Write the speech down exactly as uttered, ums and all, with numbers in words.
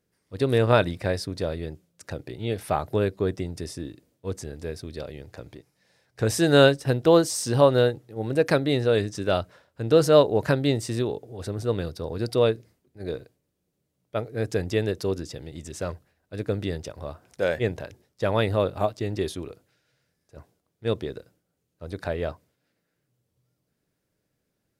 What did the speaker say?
我就没有办法离开苏家医院看病，因为法规规定就是我只能在苏家医院看病。可是呢，很多时候呢，我们在看病的时候也是知道，很多时候我看病，其实我我什么事都没有做，我就坐在那个办那个诊间的桌子前面椅子上，我就跟病人讲话，对，面谈，讲完以后，好，今天结束了，这样没有别的，然后就开药。